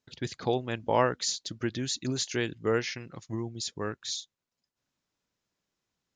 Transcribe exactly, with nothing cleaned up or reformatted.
worked with Coleman Barks to produce illustrated versions of Rumi's works.